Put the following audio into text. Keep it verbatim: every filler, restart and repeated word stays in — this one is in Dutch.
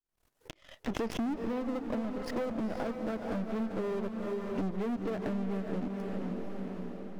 Het is niet mogelijk om een verschil in de uitspraak van zin te horen in lengte en weerwind.